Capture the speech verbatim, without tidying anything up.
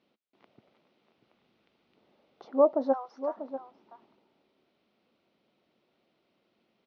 чего пожалуйста